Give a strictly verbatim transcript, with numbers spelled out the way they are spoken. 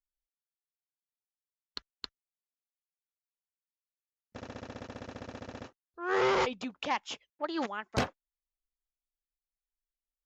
Hey dude, catch! What do you want from